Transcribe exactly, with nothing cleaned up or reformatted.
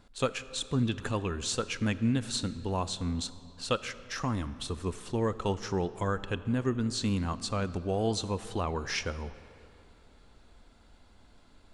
Such splendid colors, such magnificent blossoms, such triumphs of the floricultural art had never been seen outside the walls of a flower show.